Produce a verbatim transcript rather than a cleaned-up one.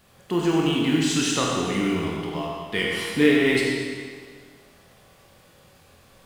ネット上に流出したというようなことがあって、で